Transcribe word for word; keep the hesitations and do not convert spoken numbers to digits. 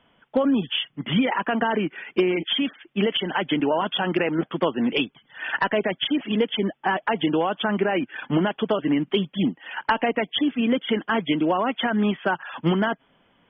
Komich ndiye akanga ari eh, chief election agent wawatsvangirai muna two thousand eight, akaita chief election uh, agent wawatsvangirai muna two thousand thirteen, akaita chief election agent wawachamisa muna